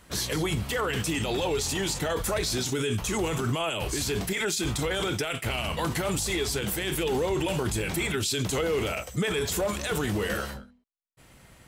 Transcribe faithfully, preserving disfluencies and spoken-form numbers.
And we guarantee the lowest used car prices within two hundred miles. Visit Peterson Toyota dot com or come see us at Fayetteville Road, Lumberton. Peterson Toyota, minutes from everywhere.